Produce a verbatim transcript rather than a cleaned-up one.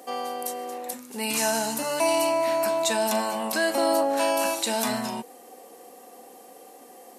내 영혼이 확정되고 확정